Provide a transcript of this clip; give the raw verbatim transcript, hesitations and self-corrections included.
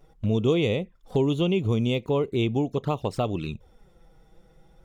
মুদৈয়ে সৰুজনী ঘৈণীয়েকৰ এইবোৰ কথা সঁচা বুলি